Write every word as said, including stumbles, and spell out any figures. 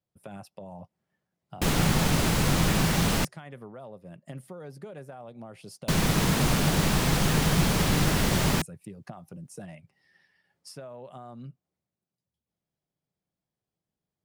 fastball uh, is kind of irrelevant. And for as good as Alec Marsh's stuff, as I feel confident saying. So, um,